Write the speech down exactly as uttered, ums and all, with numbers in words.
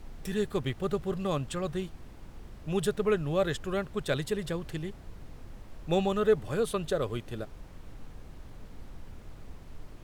ରାତିରେ ଏକ ବିପଦପୂର୍ଣ୍ଣ ଅଞ୍ଚଳ ଦେଇ ମୁଁ ଯେତେବେଳେ ନୂଆ ରେଷ୍ଟୁରାଣ୍ଟକୁ ଚାଲି ଚାଲି ଯାଉଥିଲି, ମୋ ମନରେ ଭୟ ସଞ୍ଚାର ହୋଇଥିଲା।